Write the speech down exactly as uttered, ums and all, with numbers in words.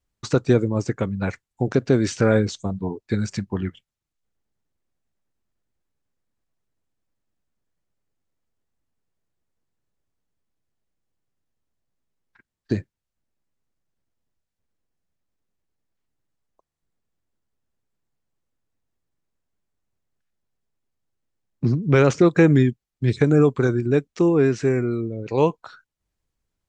gusta a ti además de caminar? ¿Con qué te distraes cuando tienes tiempo libre? Sí. Ujú. Verás, creo que mi, mi género predilecto es el rock